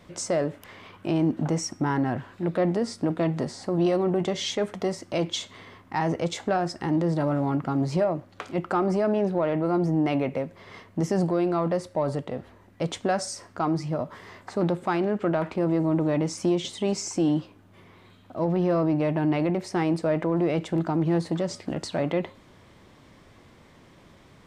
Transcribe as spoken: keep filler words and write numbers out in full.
itself in this manner. Look at this, look at this. So we are going to just shift this H as H plus, and this double bond comes here. It comes here means what? It becomes negative. This is going out as positive. H plus comes here. So the final product here we are going to get is C H three C. Over here we get a negative sign. So I told you H will come here. So just let's write it.